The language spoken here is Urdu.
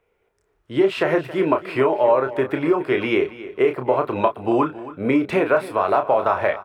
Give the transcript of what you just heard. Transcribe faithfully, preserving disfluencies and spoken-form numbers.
یہ شہد کی مکھیوں اور تتلیوں کے لیے ایک بہت مقبول میٹھے رس والا پودا ہے۔